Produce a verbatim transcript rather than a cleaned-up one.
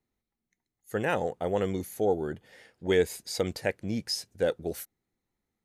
For now, I want to move forward with some techniques that will